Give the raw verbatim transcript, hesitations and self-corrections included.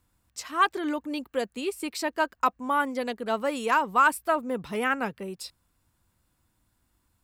छात्रलोकनिक प्रति शिक्षकक अपमानजनक रवैया वास्तवमे भयानक अछि।